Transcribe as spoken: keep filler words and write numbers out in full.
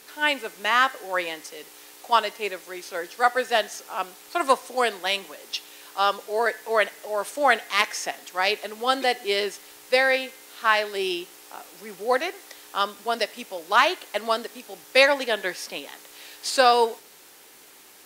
kinds of math-oriented quantitative research represents um, sort of a foreign language um, or, or, an, or a foreign accent, right? And one that is very highly uh, rewarded, um, one that people like, and one that people barely understand. So